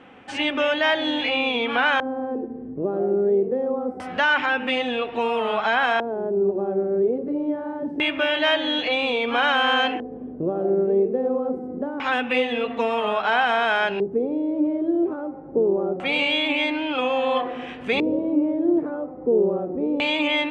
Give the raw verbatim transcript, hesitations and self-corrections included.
سبل الإيمان غرد واصدح بالقرآن غرد يا سبل الإيمان غرد واصدح بالقرآن فيه الحق وفيه النور فيه الحق وفيه